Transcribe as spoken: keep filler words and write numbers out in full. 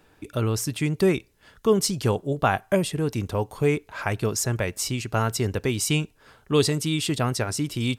俄罗斯军队共计有五百二十六顶头盔，还有三百七十八件的背心。洛杉矶市长贾西提